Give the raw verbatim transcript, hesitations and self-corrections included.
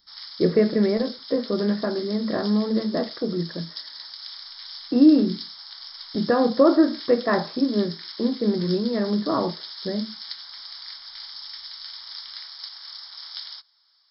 Eu fui a primeira pessoa da minha família a entrar numa universidade pública. E, então, todas as expectativas em cima de mim eram muito altas, né?